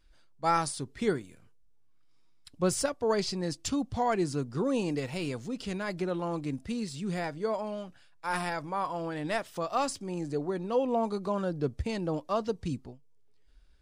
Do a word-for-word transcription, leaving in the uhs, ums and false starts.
by a superior. But separation is two parties agreeing that, hey, if we cannot get along in peace, you have your own, I have my own. And that for us means that we're no longer going to depend on other people